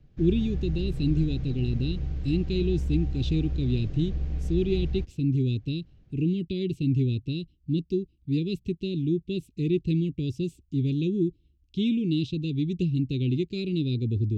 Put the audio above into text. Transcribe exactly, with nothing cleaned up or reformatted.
ಉರಿಯೂತದ ಸಂಧಿವಾತಗಳಾದ ಆಂಕೈಲೋಸಿಂಗ್ ಕಶೇರುಕ ವ್ಯಾಧಿ, ಸೋರಿಯಾಟಿಕ್ ಸಂಧಿವಾತ, ರುಮಟಾಯ್ಡ್ ಸಂಧಿವಾತ ಮತ್ತು ವ್ಯವಸ್ಥಿತ ಲೂಪಸ್ ಎರಿಥೆಮಟೋಸಸ್ ಇವೆಲ್ಲವೂ ಕೀಲು ನಾಶದ ವಿವಿಧ ಹಂತಗಳಿಗೆ ಕಾರಣವಾಗಬಹುದು.